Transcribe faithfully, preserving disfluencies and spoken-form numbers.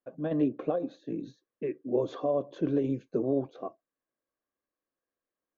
At many places it was hard to leave the water.